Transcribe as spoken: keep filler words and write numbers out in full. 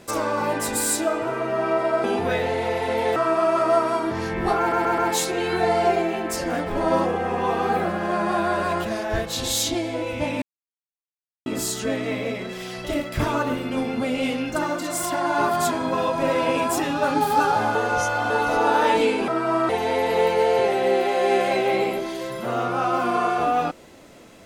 Get caught in the wind, I'll just have to obey till I'm flying away.